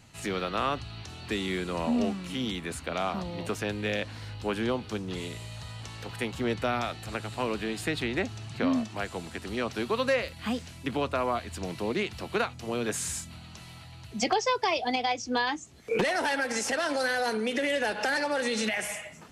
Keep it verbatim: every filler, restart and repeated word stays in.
必要だなっていうのは大きいですから、うん、水戸戦でごじゅうよんぷんに得点決めた田中パウロ純一選手にね今日はマイクを向けてみようということで、うんはい、リポーターはいつもの通り徳田智代です。自己紹介お願いします。レノファイマークス背番号ななばんミッドフィルダー田中パウロ純一です。